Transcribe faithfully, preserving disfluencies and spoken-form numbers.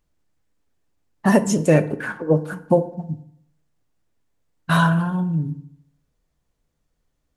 아, 진짜요? 그거, 뭐, 아,